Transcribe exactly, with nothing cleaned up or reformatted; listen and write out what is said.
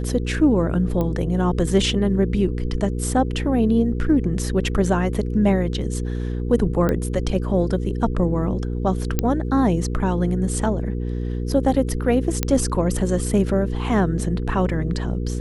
a truer unfolding in opposition and rebuke to that subterranean prudence which presides at marriages, with words that take hold of the upper world, whilst one eye is prowling in the cellar, so that its gravest discourse has a savour of hams and powdering tubs.